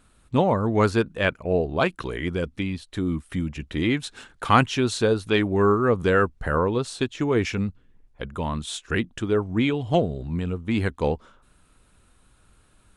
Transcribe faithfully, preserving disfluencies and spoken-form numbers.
Nor was it at all likely that these two fugitives, conscious as they were of their perilous situation, had gone straight to their real home in a vehicle